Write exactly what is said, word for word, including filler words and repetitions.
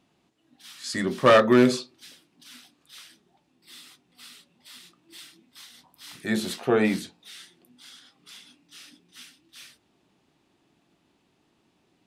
See the progress? This is crazy.